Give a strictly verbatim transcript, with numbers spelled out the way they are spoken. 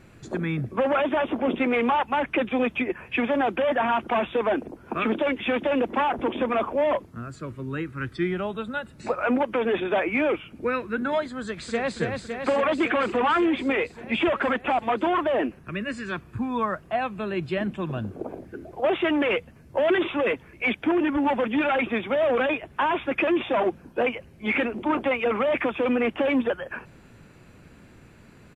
To mean? Well, what is that supposed to mean? My, my kid's only two, she was in her bed at half past seven. Huh? She was down she was down the park till seven o'clock. Oh, that's awful late for a two-year-old, isn't it? Well, and what business is that yours? Well, the noise was excessive. excessive. Well, isn't it coming from my house, mate? You should have come and tapped my door then. I mean, this is a poor, elderly gentleman. Listen, mate. Honestly, he's pulling the wool over your eyes as well, right? Ask the council, right? You can look at your records how many times that.